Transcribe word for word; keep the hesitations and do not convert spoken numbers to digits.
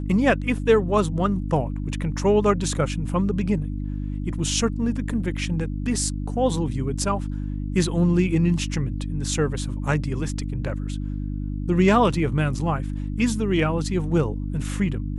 And yet, if there was one thought which controlled our discussion from the beginning, it was certainly the conviction that this causal view itself is only an instrument in the service of idealistic endeavors. The reality of man's life is the reality of will and freedom,